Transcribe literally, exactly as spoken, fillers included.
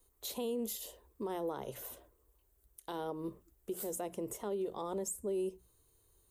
changed my life. Um, because I can tell you honestly,